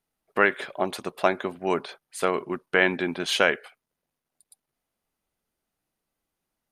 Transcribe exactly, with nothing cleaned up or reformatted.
break onto the plank of wood, so it would bend into shape.